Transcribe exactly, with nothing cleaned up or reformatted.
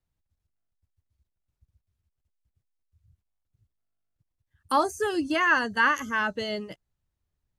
Also, yeah, that happened.